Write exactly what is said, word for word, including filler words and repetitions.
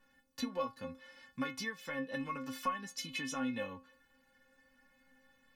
to welcome my dear friend and one of the finest teachers I know,